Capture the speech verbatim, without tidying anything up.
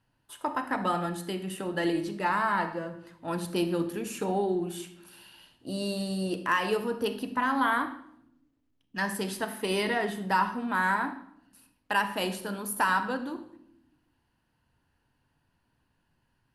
de Copacabana, onde teve o show da Lady Gaga, onde teve outros shows. E aí eu vou ter que ir pra lá na sexta-feira, ajudar a arrumar pra festa no sábado.